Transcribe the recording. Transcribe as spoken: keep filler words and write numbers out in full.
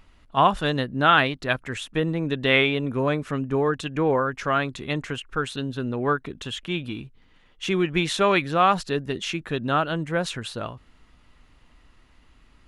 Often at night, after spending the day in going from door to door trying to interest persons in the work at Tuskegee, she would be so exhausted that she could not undress herself.